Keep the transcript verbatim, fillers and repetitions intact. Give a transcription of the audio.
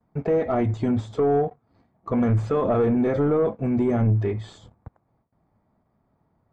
iTunes Store comenzó a venderlo un día antes.